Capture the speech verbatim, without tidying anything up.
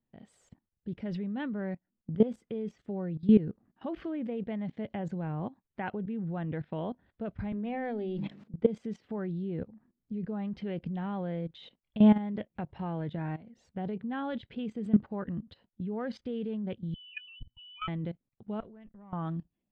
this. Because remember, this is for you. Hopefully they benefit as well. That would be wonderful. But primarily, this is for you. You're going to acknowledge and apologize. That acknowledge piece is important. You're stating that you and what went wrong